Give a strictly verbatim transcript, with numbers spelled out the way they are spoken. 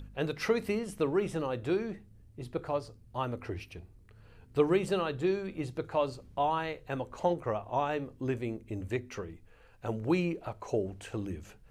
And the truth is, the reason I do is because I'm a Christian. The reason I do is because I am a conqueror. I'm living in victory, and we are called to live